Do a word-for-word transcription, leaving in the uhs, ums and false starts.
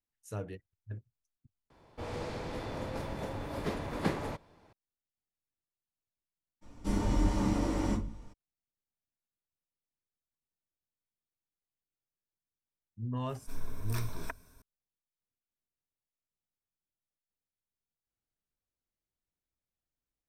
sabe? Nossa, muito.